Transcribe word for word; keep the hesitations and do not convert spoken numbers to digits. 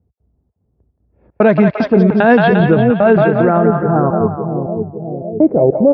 But I can just imagine the buzz around town. Take a look.